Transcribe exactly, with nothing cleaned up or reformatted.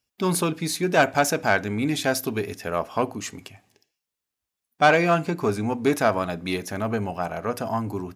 دون سولپیسیو در پس پرده می نشست و به اعترافها گوش می کرد. برای آنکه کوزیمو بتواند بی‌اعتنا به مقررات آن گروه